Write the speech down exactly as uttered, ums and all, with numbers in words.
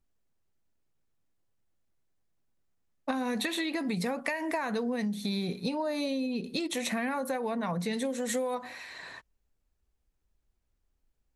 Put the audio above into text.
呃，这是一个比较尴尬的问题，因为一直缠绕在我脑间，就是说，